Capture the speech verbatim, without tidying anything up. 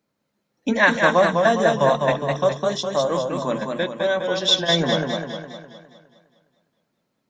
این اخلاقات بده ها، اگه بخواد خودش تعارف میکنه. فکر کنم خوشش نیومد.